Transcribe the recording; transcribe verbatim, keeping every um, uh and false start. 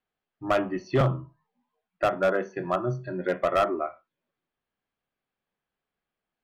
Maldición, tardaré semanas en repararla.